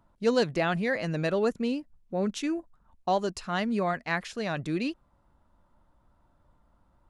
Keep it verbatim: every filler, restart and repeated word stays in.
You'll live down here in the middle with me, won't you? All the time you aren't actually on duty?